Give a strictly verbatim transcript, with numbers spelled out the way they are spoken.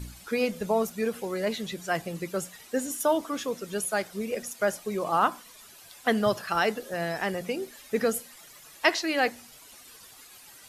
create the most beautiful relationships, I think, because this is so crucial to just like really express who you are and not hide uh, anything, because actually like